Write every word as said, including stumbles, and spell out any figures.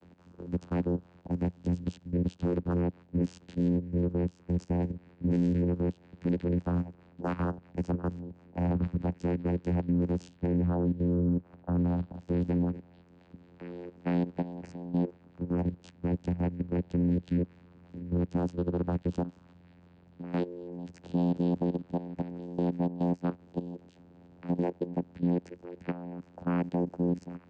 The title of that is bestowed upon it is Teen Universe instead. Mini Universe twenty twenty-five. Wow, it's an ugly. Uh, that's so great to have you with us. And how are you doing on uh, Thursday morning? And also, great, great to have you, great to meet you. Can you tell us a little bit about yourself? My name is Katie, and I'm a I've lived in the beautiful town of Quadrogusa